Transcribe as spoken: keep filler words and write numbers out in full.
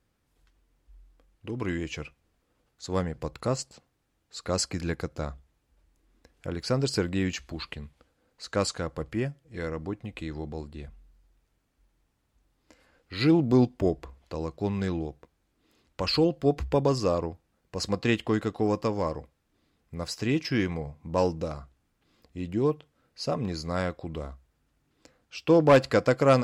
Добрый вечер. С вами подкаст «Сказки для кота». Александр Сергеевич Пушкин. Сказка о попе и о работнике его балде. Жил-был поп, толоконный лоб. Пошел поп по базару, посмотреть кое-какого товару. Навстречу ему балда. Идет, сам не зная куда. «Что, батька, так рано